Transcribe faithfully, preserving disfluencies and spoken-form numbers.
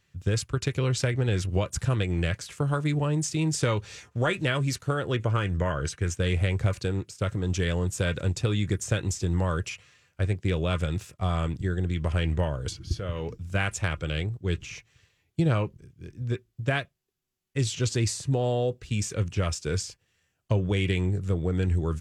this particular segment is what's coming next for Harvey Weinstein. So right now he's currently behind bars because they handcuffed him, stuck him in jail and said, until you get sentenced in March, I think the eleventh, um, you're going to be behind bars. So that's happening, which, you know, th- that is just a small piece of justice awaiting the women who were